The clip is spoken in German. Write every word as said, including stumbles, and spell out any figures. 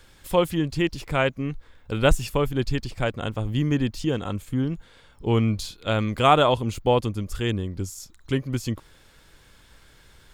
voll vielen Tätigkeiten, also dass sich voll viele Tätigkeiten einfach wie Meditieren anfühlen und ähm, gerade auch im Sport und im Training. Das klingt ein bisschen